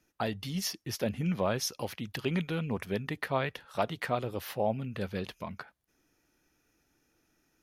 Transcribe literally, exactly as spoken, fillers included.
All dies ist ein Hinweis auf die dringende Notwendigkeit radikaler Reformen der Weltbank.